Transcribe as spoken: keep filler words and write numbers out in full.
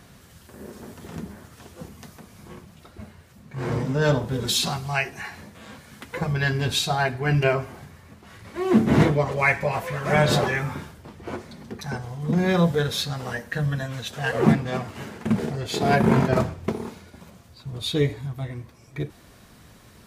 A little bit of sunlight coming in this side window. You want to wipe off your residue. Got a little bit of sunlight coming in this back window, or the side window. So we'll see if I can get